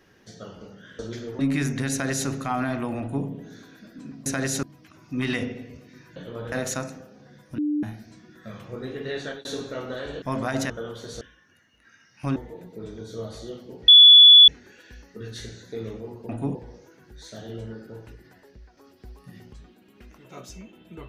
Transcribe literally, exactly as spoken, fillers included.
उनकी ढेर सारी शुभकामनाएं लोगों को सारी मिले एक साथ होली की ढेर सारी शुभकामनाएं और भाईचारा से देशवासियों को पूरे क्षेत्र के लोगों को सारे लोगों को। प्रताप सिंह डॉक्टर